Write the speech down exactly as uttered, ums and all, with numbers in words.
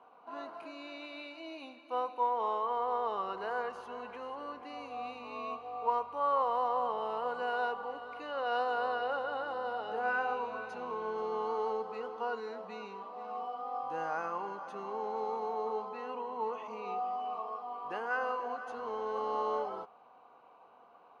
فطال سجودي وطال بكائي دعوت بقلبي دعوت بروحي دعوت